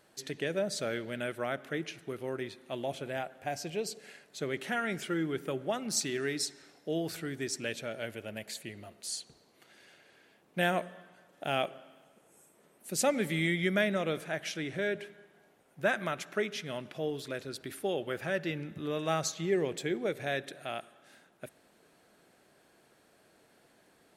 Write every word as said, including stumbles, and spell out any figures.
together, so whenever I preach, we've already allotted out passages. So we're carrying through with the one series all through this letter over the next few months. Now, uh, for some of you, you may not have actually heard that much preaching on Paul's letters before. We've had in the last year or two, we've had uh,